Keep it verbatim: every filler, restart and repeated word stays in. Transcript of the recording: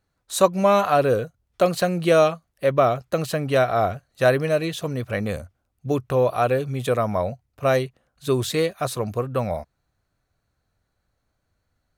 चकमा आरो तंचांग्या एबा तंचांग्याआ जारिमिनारि समनिफ्रायनो बौद्ध आरो मिजोरामआव फ्राय जौसे आश्रमफोर दङ।